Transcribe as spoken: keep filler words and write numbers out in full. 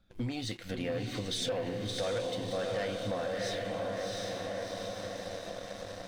Music video for the song was directed by Dave Myers.